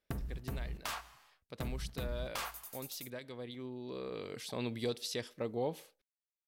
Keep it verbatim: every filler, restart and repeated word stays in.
Это кардинально. Потому что он всегда говорил, что он убьет всех врагов,